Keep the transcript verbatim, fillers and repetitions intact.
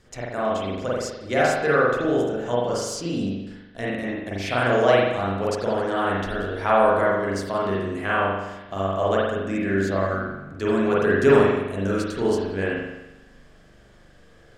technology in place. Yes, there are tools that help us see and, and, and shine a light on what's going on in terms of how our government is funded and how uh, elected leaders are doing what they're doing, and those tools have been